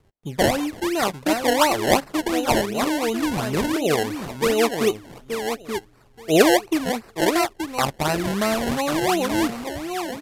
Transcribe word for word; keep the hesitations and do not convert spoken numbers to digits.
大事なことは忘れないようにメモをしておく。多くの人が当たり前のように